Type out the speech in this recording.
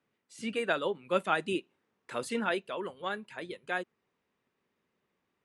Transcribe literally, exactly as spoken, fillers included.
司機大佬唔該快啲，頭先喺九龍灣啟仁街